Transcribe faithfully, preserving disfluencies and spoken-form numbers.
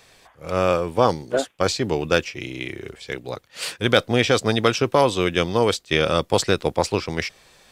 Вам да? Спасибо, удачи и всех благ. Ребят, мы сейчас на небольшую паузу уйдем, новости, после этого послушаем еще...